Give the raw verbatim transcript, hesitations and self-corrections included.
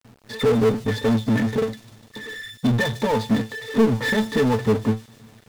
frågor för stund som enkelt. I detta avsnitt fortsätter vårt fokus